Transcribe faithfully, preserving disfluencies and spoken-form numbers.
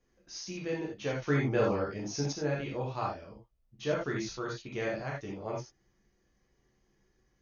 Stephen Jeffrey Miller in Cincinnati, Ohio. Jeffries first began acting on